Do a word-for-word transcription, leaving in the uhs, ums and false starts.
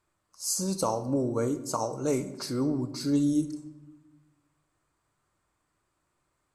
丝藻目为藻类植物之一。